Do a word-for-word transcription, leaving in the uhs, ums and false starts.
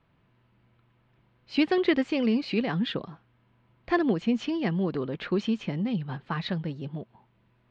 徐增志的近邻徐良说，他的母亲亲眼目睹了除夕前那晚发生的一幕。